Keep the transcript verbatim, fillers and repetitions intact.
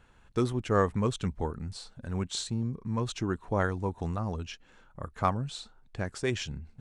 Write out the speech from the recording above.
Those which are of most importance and which seem most to require local knowledge are commerce, taxation,